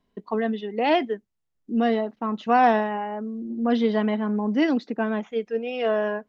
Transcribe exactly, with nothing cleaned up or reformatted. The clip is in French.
des problèmes, je l'aide. Moi, enfin, tu vois, euh, moi, j'ai jamais rien demandé, donc j'étais quand même assez étonnée. Euh,